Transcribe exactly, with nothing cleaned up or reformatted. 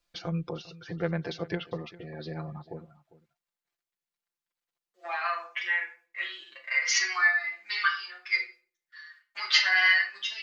son pues simplemente socios con los que has llegado a un acuerdo. Wow, claro, él eh, se mueve, me imagino que mucha, mucho